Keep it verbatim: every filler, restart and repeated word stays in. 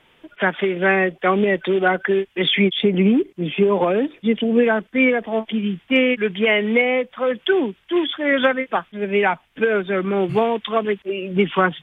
Ça fait vingt ans bientôt là que je suis chez lui. Je suis heureuse. J'ai trouvé la paix, la tranquillité, le bien-être, tout. Tout ce que j'avais pas. J'avais la peur de mon ventre. Avec... Des fois,